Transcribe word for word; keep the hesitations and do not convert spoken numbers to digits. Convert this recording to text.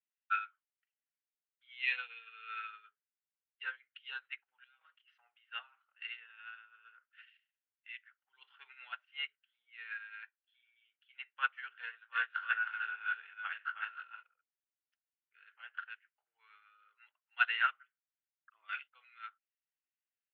qui est, heu, qui a qui a des couleurs qui sont bizarres et heu et du coup l'autre moitié qui, heu, qui qui n'est pas dure, elle va être, heu, elle va être, heu, elle va être du coup, heu, malléable Ouais. comme, heu